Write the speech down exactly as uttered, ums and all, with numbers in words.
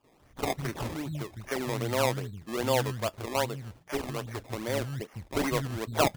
Nostri servizi sei nove nove due nove quattro nove sei non ci S M S, per i vostri WhatsApp